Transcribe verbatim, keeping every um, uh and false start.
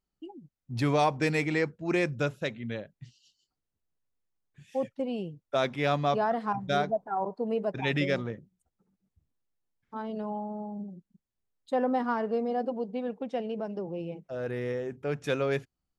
जवाब देने के लिए पूरे दस सेकंड है पुत्री, ताकि हम आप यार हाँ बताओ, तुम ही बताओ, रेडी कर ले। आई नो, चलो मैं हार गई, मेरा तो बुद्धि बिल्कुल चलनी बंद हो गई है। अरे तो चलो इस